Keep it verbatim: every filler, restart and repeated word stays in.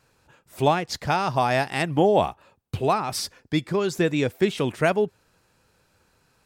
flights, car hire and more. Plus, because they're the official travel